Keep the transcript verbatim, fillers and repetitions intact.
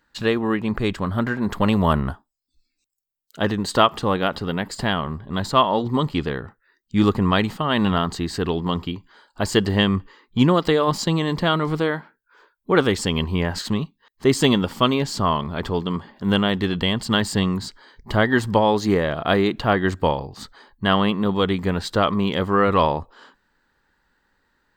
Today we're reading page one hundred twenty-one. I didn't stop till I got to the next town, and I saw Old Monkey there. "You lookin' mighty fine, Anansi," said Old Monkey. I said to him, "You know what they all singin' in town over there?" "What are they singin'?" he asks me. "They singin' the funniest song," I told him, and then I did a dance and I sings, "Tiger's balls, yeah, I ate tiger's balls. Now ain't nobody gonna stop me ever at all."